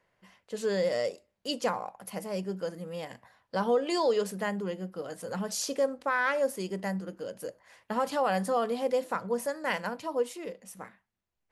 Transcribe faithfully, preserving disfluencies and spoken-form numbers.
就是一脚踩在一个格子里面，然后六又是单独的一个格子，然后七跟八又是一个单独的格子，然后跳完了之后你还得反过身来，然后跳回去，是吧？